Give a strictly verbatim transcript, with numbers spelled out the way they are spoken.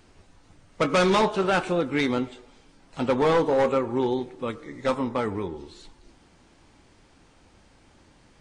But by multilateral agreement and a world order ruled by, governed by rules.